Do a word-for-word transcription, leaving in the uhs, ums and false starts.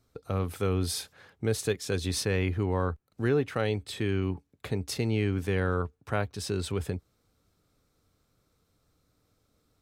of those mystics, as you say, who are really trying to continue their practices within